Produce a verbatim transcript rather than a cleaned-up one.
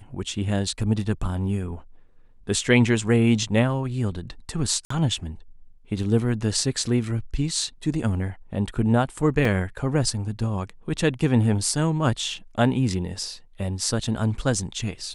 which he has committed upon you." The stranger's rage now yielded to astonishment. He delivered the six-livre piece to the owner, and could not forbear caressing the dog, which had given him so much uneasiness and such an unpleasant chase.